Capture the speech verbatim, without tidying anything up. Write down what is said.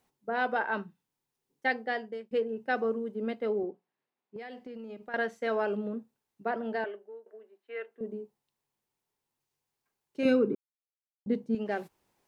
Baba am caggal nde heɗi kabaruji météo yaltini parasewal mum baɗngal gooɓuji certuɗi kewɗi duttingal